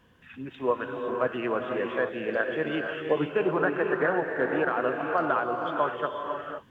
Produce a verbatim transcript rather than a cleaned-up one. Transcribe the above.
سيسي ومن حكومته وسياساته إلى آخره، وبالتالي هناك تجاوب كبير على الأقل على المستوى الشخصي.